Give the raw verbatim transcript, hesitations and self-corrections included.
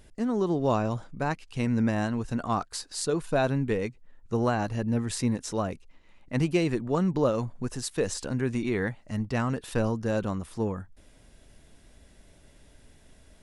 In a little while, back came the man with an ox so fat and big, the lad had never seen its like, and he gave it one blow with his fist under the ear, and down it fell dead on the floor.